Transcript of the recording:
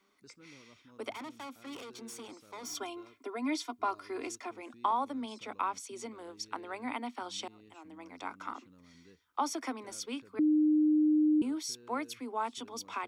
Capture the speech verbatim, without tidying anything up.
With N F L free agency in full swing, the Ringers football crew is covering all the major off-season moves on the Ringer N F L show and on the ringer dot com. Also coming this week, we're new Sports Rewatchables podcast.